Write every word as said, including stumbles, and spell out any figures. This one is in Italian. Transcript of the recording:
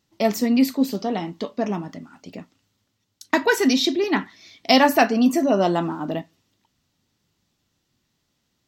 e al suo indiscusso talento per la matematica. A questa disciplina era stata iniziata dalla madre,